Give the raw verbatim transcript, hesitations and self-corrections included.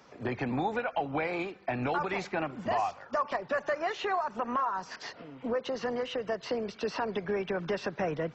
They can move it away, and nobody's okay. going to bother. Okay, but the issue of the mosques, which is an issue that seems to some degree to have dissipated,